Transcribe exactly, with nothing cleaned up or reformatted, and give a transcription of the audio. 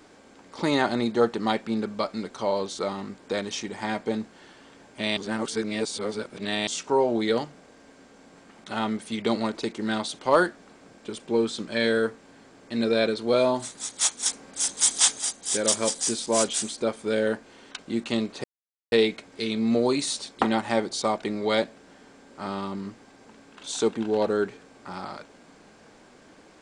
clean out any dirt that might be in the button to cause um, that issue to happen. And a scroll wheel. Um, if you don't want to take your mouse apart, just blow some air into that as well. That'll help dislodge some stuff there. You can take a moist, do not have it sopping wet, um, soapy watered uh,